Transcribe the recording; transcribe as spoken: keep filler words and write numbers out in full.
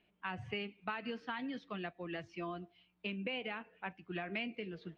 hace varios años con la población en Vera, particularmente en los últimos